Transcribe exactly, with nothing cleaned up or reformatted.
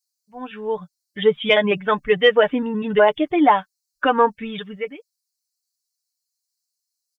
Bonjour, je suis un exemple de voix féminine de a cappella. Comment puis-je vous aider?